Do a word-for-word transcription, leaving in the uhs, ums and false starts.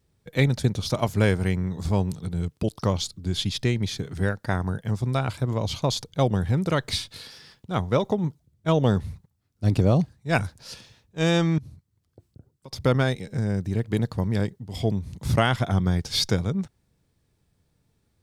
eenentwintigste aflevering van de podcast De Systemische Werkkamer. En vandaag hebben we als gast Elmer Hendricks. Nou, welkom Elmer. Dankjewel. Ja, um, wat bij mij uh, direct binnenkwam, jij begon vragen aan mij te stellen.